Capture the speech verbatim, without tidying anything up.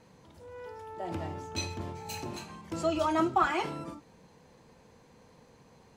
Done guys. So you all nampak eh?